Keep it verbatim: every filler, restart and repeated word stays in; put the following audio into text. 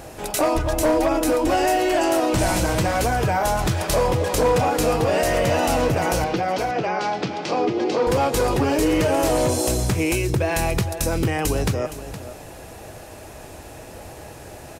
Oh, oh, walk away, oh, la la la la la. Oh, oh, walk away, oh, la la la la la. Oh, oh, walk away, oh. He's back, the man with the